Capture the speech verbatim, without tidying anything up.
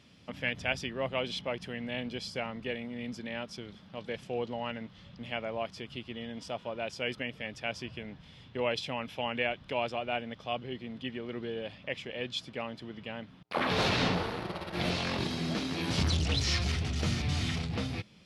I'm fantastic. Rock, I just spoke to him then, just um, getting the ins and outs of, of their forward line and, and how they like to kick it in and stuff like that. So he's been fantastic, and you always try and find out guys like that in the club who can give you a little bit of extra edge to go into with the game.